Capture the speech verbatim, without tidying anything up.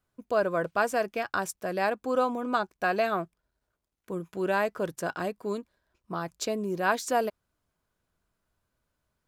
परवडपासारकें आसतल्यार पुरो म्हूण मागतालें हांव, पूण पुराय खर्च आयकून मातशें निराश जालें.